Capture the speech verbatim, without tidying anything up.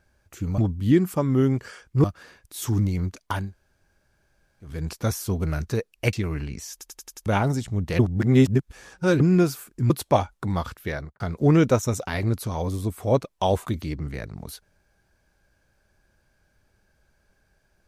Immobilienvermögen nur zunehmend an. Wenn das sogenannte Equity Release, sagen sich Modelle, das nutzbar gemacht werden kann, ohne dass das eigene Zuhause sofort aufgegeben werden muss.